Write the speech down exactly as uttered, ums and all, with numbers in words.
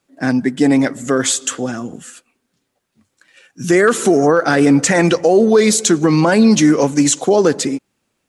and beginning at verse twelve. Therefore, I intend always to remind you of these qualities,